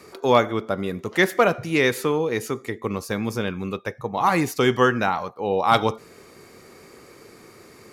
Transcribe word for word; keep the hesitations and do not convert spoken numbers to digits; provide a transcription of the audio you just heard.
o agotamiento. ¿Qué es para ti eso, eso que conocemos en el mundo tech como, ay, estoy burned out o agotado?